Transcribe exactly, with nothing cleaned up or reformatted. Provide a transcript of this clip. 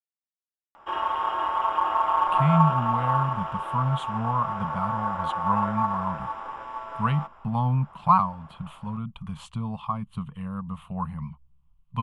Cain, aware that the furnace roar of the battle was growing louder. Great blown clouds had floated to the still heights of air before him. The